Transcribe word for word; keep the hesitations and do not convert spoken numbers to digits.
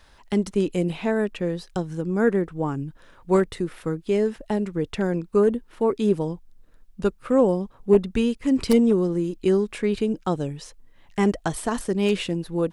and the inheritors of the murdered one were to forgive and return good for evil, the cruel would be continually ill-treating others, and assassinations would